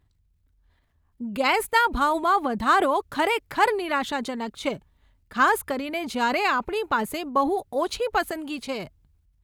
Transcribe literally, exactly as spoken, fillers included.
ગેસના ભાવમાં વધારો ખરેખર નિરાશાજનક છે, ખાસ કરીને જ્યારે આપણી પાસે બહુ ઓછી પસંદગી છે.